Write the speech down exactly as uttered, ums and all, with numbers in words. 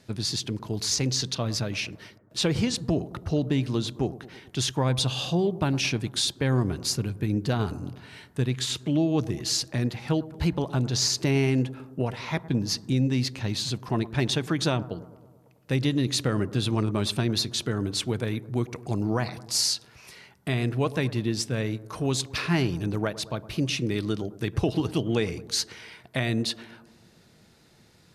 of a system called sensitization. So his book, Paul Beagler's book, describes a whole bunch of experiments that have been done that explore this and help people understand what happens in these cases of chronic pain. So, for example, they did an experiment, this is one of the most famous experiments, where they worked on rats. And what they did is they caused pain in the rats by pinching their little, their poor little legs. And